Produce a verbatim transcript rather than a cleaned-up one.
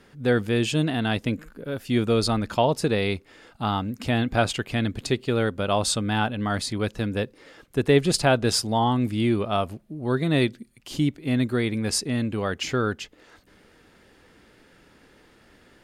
their vision, and I think a few of those on the call today, um, Ken, Pastor Ken in particular, but also Matt and Marcy with him, that that they've just had this long view of we're going to keep integrating this into our church.